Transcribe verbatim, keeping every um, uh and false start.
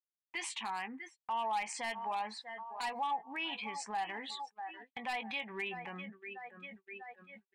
This time, all I said was, I won't read his letters, and I did read them.